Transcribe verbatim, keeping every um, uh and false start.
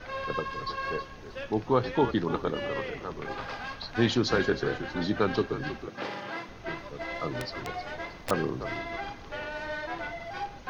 方らしくて、僕は飛行機の中なんだろうね、多分編集されててにじかんちょっとでずっとあるんですけど、多分